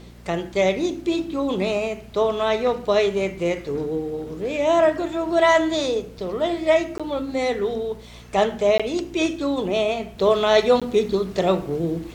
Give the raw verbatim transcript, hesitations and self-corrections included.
Cantare piccionetto, no io poi di te tu, era così grandetto, lei sei come me lui, cantare piccionetto, no io un piccio tragu.